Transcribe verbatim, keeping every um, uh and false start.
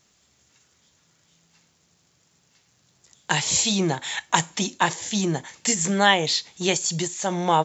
афина а ты афина ты знаешь я себе сама